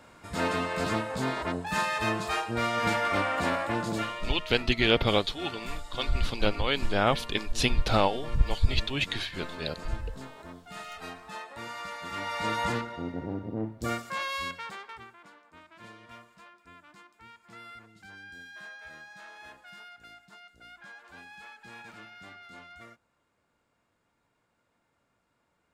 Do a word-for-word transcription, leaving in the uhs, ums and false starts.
Notwendige Reparaturen konnten von der neuen Werft in Tsingtao noch nicht durchgeführt werden.